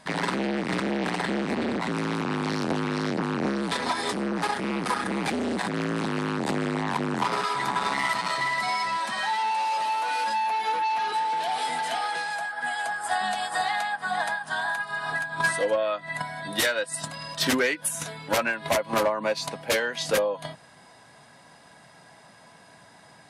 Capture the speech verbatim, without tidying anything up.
So uh, yeah, that's two eighths running five hundred R M S the pair. So